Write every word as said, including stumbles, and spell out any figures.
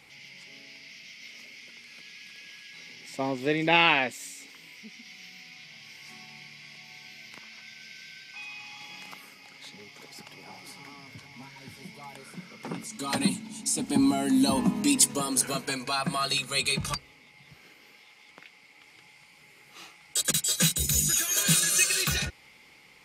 Sounds very nice. Garden, sipping Merlot, beach bums bumping Bob Marley, reggae punk.